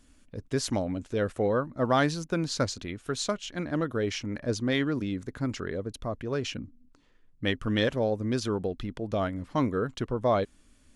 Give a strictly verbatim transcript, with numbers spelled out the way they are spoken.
At this moment, therefore, arises the necessity for such an emigration as may relieve the country of its population, may permit all the miserable people dying of hunger to provide